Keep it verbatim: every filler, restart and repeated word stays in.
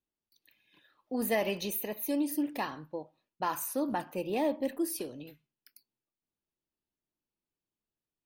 Usa registrazioni sul campo, basso, batteria e percussioni.